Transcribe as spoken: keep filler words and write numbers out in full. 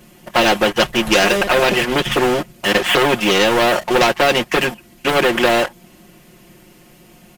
قەلا بەزەقی دیارن ئەوانیش مصر و سعودیەوە وڵاتانی تر جۆرێک لە